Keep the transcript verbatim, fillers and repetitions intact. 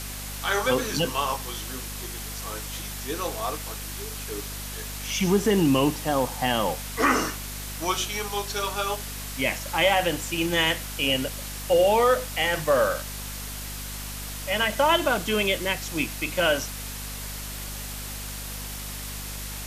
I remember so, his mom was really big at the time. She did a lot of fucking game shows. She was in Motel Hell. Was she in Motel Hell? Yes, I haven't seen that in forever. And I thought about doing it next week because